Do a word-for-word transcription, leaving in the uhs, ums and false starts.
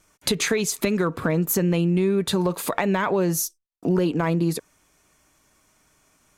to trace fingerprints and they knew to look for, and that was late nineties.